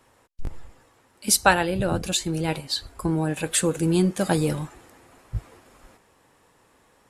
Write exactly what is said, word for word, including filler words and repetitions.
Es paralelo a otros similares, como el Rexurdimento gallego.